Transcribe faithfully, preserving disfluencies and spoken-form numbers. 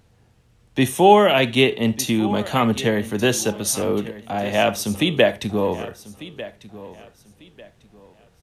Before I get into my commentary for this episode, I have some feedback to go over.